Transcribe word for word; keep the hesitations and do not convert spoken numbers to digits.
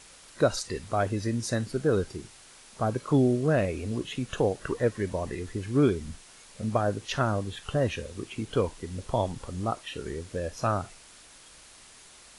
disgusted by his insensibility, by the cool way in which he talked to everybody of his ruin, and by the childish pleasure which he took in the pomp and luxury of Versailles.